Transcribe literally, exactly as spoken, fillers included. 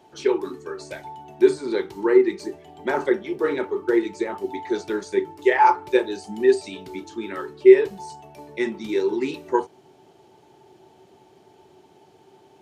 children for a second. This is a great example. Matter of fact, you bring up a great example because there's a gap that is missing between our kids and the elite performance